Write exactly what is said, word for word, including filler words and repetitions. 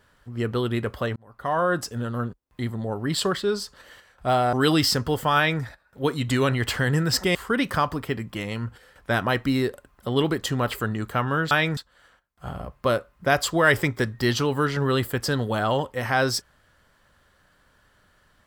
the ability to play more cards and earn even more resources, uh, really simplifying what you do on your turn in this game. Pretty complicated game that might be a little bit too much for newcomers. Uh, but that's where I think the digital version really fits in well. It has